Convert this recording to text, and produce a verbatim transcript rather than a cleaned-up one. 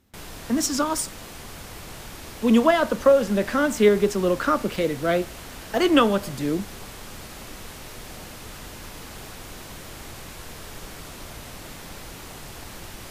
And this is awesome. When you weigh out the pros and the cons here, it gets a little complicated, right? I didn't know what to do.